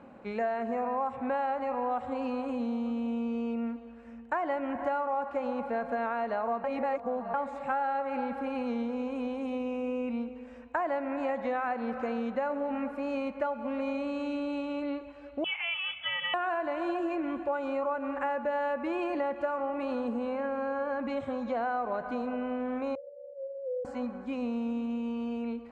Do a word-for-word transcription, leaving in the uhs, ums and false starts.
بسم الله الرحمن الرحيم ألم تر كيف فعل ربك بأصحاب الفيل ألم يجعل كيدهم في تضليل عليهم طيرا أبابيل ترميهم بحجارة من سجيل